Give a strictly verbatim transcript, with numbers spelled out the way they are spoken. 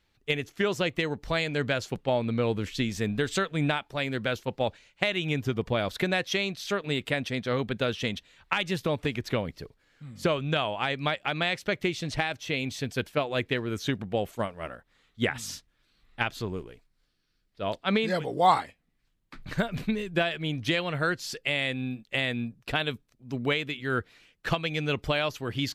and it feels like they were playing their best football in the middle of their season. They're certainly not playing their best football heading into the playoffs. Can that change? Certainly it can change. I hope it does change. I just don't think it's going to. Hmm. So, no, I my my expectations have changed since it felt like they were the Super Bowl frontrunner. Yes, hmm. absolutely. So, I mean... Yeah, but why? I mean, Jalen Hurts and and kind of the way that you're coming into the playoffs where he's